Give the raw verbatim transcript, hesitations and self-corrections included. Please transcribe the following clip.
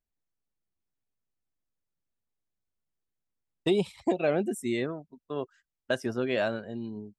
Sí, realmente sí, es un poco gracioso que an- en